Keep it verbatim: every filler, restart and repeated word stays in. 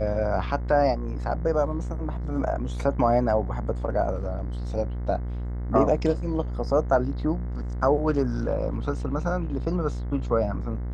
آه، حتى يعني ساعات بيبقى مثلا بحب مسلسلات معينة أو بحب أتفرج على مسلسلات وبتاع، اه. بيبقى كده في ملخصات على اليوتيوب بتحول المسلسل مثلا لفيلم بس طويل شوية، يعني مثلا